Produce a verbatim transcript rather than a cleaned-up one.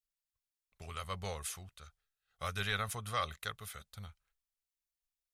Båda var barfota och hade redan fått valkar på fötterna.